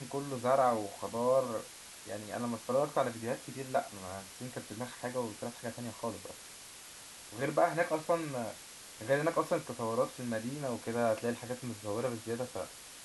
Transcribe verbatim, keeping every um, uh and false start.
كله زرع وخضار. يعني انا لما اتفرجت على فيديوهات كتير، لا انا الصين كانت في دماغي حاجه وطلعت حاجه تانية خالص اصلا. وغير بقى هناك اصلا، غير هناك اصلا التطورات في المدينه وكده هتلاقي الحاجات متطوره بزياده.